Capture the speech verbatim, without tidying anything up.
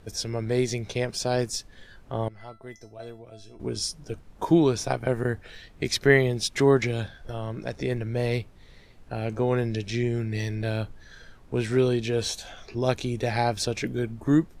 with some amazing campsites. Um, how great the weather was. It was the coolest I've ever experienced Georgia um, at the end of May, uh, going into June, and uh, was really just lucky to have such a good group